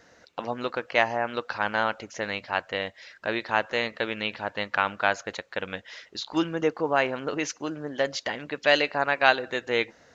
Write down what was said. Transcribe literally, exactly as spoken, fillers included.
अब हम लोग का क्या है, हम लोग खाना ठीक से नहीं खाते हैं, कभी खाते हैं कभी नहीं खाते हैं काम काज के चक्कर में। स्कूल में देखो भाई, हम लोग स्कूल में लंच टाइम के पहले खाना खा लेते थे।